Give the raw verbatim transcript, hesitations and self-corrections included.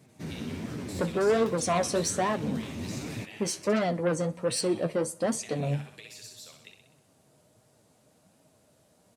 Segura was also saddened. His friend was in pursuit of his destiny.